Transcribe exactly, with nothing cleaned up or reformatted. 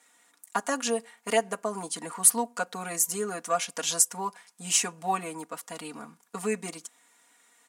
а также ряд дополнительных услуг, которые сделают ваше торжество еще более неповторимым. Выберите